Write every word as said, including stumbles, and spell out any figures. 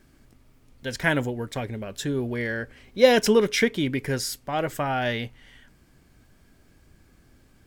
that's kind of what we're talking about too, where, yeah, it's a little tricky because Spotify